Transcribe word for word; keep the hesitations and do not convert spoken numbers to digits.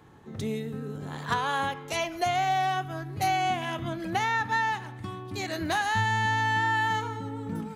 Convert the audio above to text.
do. I can never, never, never get enough.